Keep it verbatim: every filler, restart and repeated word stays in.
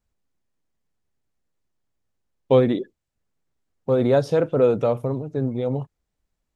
Podría, podría ser, pero de todas formas tendríamos